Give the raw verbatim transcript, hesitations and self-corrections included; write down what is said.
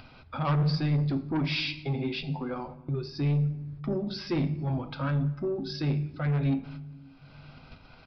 how to say to push in Haitian Creole. You will say pousser one more time, pousser. Finally,